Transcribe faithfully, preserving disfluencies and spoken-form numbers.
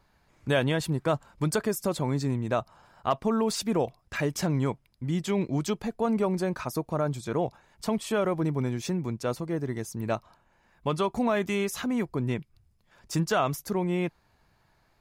네, 안녕하십니까. 문자캐스터 정의진입니다. 아폴로 십일 호, 달 착륙, 미중 우주 패권 경쟁 가속화란 주제로 청취자 여러분이 보내주신 문자 소개해드리겠습니다. 먼저 콩 아이디 삼이육구 님. 진짜 암스트롱이